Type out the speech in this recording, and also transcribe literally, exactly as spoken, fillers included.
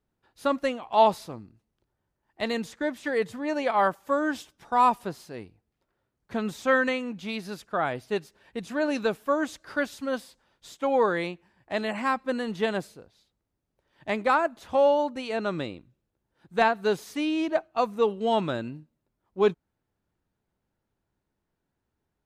something awesome. And in Scripture, it's really our first prophecy concerning Jesus Christ. It's, it's really the first Christmas story, and it happened in Genesis. And God told the enemy that the seed of the woman would